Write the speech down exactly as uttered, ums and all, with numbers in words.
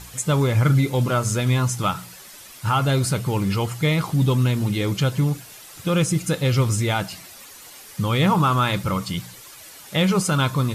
Predstavuje hrdý obraz zemianstva. Hádajú sa kvôli Žofke, chudobnému dievčaťu, ktoré si chce Ežo vziať. No jeho mama je proti. Ežo sa nakoniec